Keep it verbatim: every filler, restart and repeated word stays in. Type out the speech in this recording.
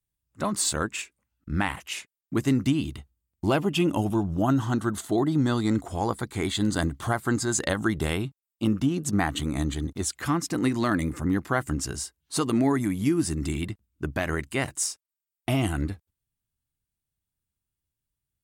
Don't search. Match with Indeed. Leveraging over one hundred forty million qualifications and preferences every day, Indeed's matching engine is constantly learning from your preferences. So the more you use Indeed, the better it gets. And